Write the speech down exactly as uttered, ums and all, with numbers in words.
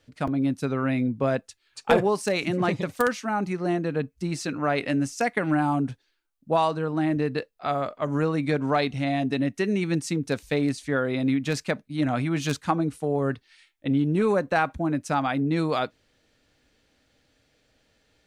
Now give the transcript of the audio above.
coming into the ring. But I will say in like the first round, he landed a decent right. And the second round, Wilder landed a, a really good right hand, and it didn't even seem to phase Fury. And he just kept, you know, he was just coming forward. And you knew at that point in time, I knew uh,